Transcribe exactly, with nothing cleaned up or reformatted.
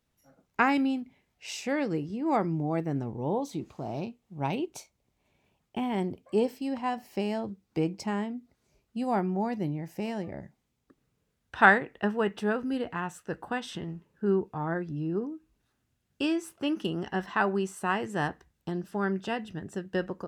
I mean, surely you are more than the roles you play, right? And if you have failed big time, you are more than your failure. Part of what drove me to ask the question, who are you, is thinking of how we size up and form judgments of biblical